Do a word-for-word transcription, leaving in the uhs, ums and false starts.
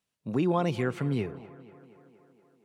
We want to hear from you.